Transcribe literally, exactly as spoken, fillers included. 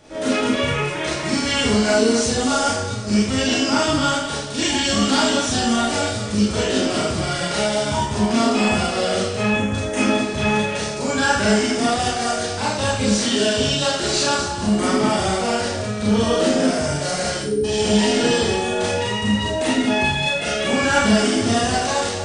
Hivi unalosema ni kweli mama, hivi unalosema ni kweli mama, mama. Unadai talaka hata kisia ila kisha mama, unadai talaka